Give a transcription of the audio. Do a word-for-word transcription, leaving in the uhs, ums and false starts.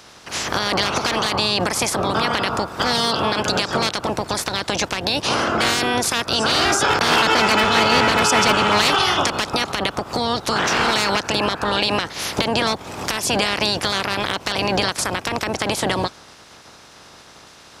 uh, dilakukan gladi bersih sebelumnya pada pukul enam tiga puluh ataupun pukul setengah tujuh pagi, dan saat ini uh, rapat gabungan ini baru saja dimulai tepatnya pada pukul tujuh lewat lima puluh lima, dan di lokasi dari gelaran apel ini dilaksanakan kami tadi sudah